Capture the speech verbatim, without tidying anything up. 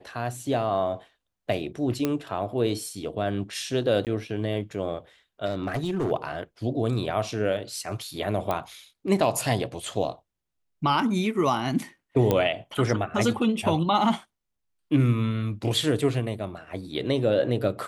它像北部经常会喜欢吃的就是那种呃蚂蚁卵，如果你要是想体验的话，那道菜也不错。蚂蚁卵，对，就它是是蚂蚁。它是昆然后虫吗？嗯，不是，就是那个蚂蚁，那个那个